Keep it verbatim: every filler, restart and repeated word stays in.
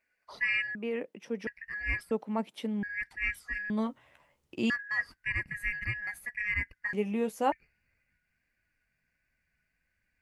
Bir çocuk okumak için bunu iyi belirliyorsa